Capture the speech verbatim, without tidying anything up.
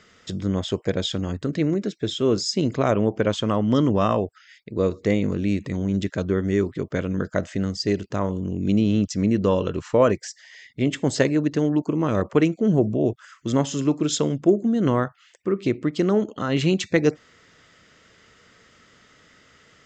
do nosso operacional. Então tem muitas pessoas, sim, claro, um operacional manual, igual eu tenho ali, tem um indicador meu que opera no mercado financeiro, tal, no mini índice, mini dólar, o Forex, a gente consegue obter um lucro maior. Porém, com robô, os nossos lucros são um pouco menor. Por quê? Porque não, a gente pega